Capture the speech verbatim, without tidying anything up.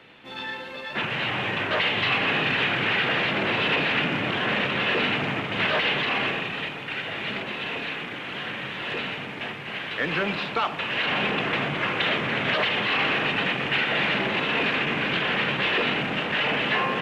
Engines, stop.